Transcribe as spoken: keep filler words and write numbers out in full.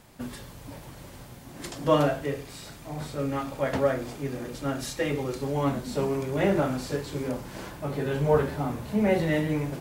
but it's also not quite right either. It's not as stable as the one, and so when we land on the six, we go, okay, there's more to come. Can you imagine entering